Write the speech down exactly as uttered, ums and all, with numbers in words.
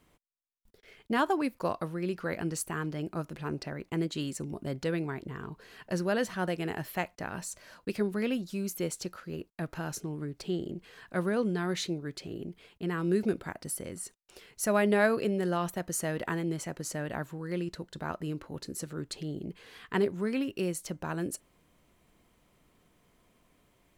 Now that we've got a really great understanding of the planetary energies and what they're doing right now, as well as how they're going to affect us, we can really use this to create a personal routine, a real nourishing routine in our movement practices. So I know in the last episode and in this episode, I've really talked about the importance of routine, and it really is to balance